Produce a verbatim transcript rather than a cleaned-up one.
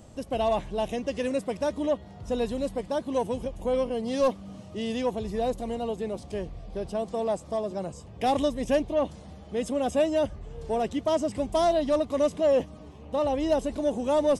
Te esperaba, la gente quería un espectáculo, se les dio un espectáculo, fue un juego reñido y digo felicidades también a los dinos que, que le echaron todas las, todas las ganas. Carlos, mi centro, me hizo una seña, por aquí pasas compadre, yo lo conozco de toda la vida, sé cómo jugamos.